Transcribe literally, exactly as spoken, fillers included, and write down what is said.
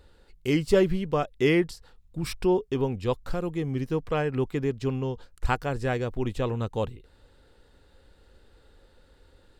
HIV বা ads, কুষ্ঠ এবং যক্ষ্মা রোগে মৃতপ্রায় লোকেদের জন্য থাকার জায়গা পরিচালনা করে।